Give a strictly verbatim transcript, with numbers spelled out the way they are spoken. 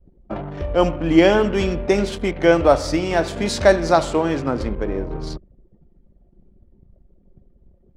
ampliando e intensificando assim as fiscalizações nas empresas.